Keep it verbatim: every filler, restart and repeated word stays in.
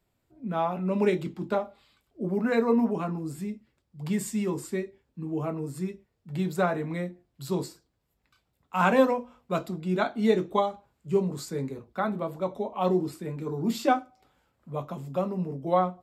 na no muri Egiputa. Ubu rero n'ubuhanuzi bw'isi yose, n'ubuhanuzi bw'ivyaremwe byose. Aha rero batubwira iyerekwa ryo mu rusengero, kandi bavuga ko ari urusengero rushya, bakavuga n'umurwa